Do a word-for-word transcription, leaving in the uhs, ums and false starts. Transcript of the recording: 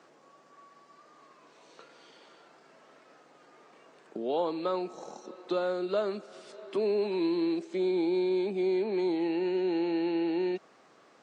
وما اختلفتم فيه من